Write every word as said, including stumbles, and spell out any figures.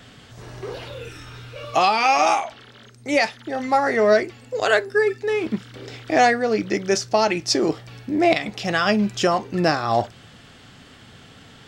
Oh! Yeah, you're Mario, right? What a great name! And I really dig this body too. Man, can I jump now?